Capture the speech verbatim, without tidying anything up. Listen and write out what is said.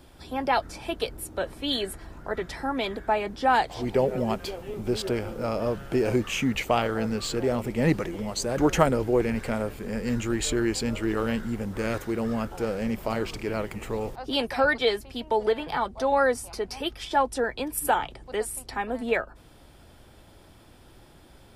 hand out tickets, but fees are determined by a judge. We don't want this to uh, be a huge fire in this city. I don't think anybody wants that. We're trying to avoid any kind of injury, serious injury, or even death. We don't want uh, any fires to get out of control. He encourages people living outdoors to take shelter inside this time of year.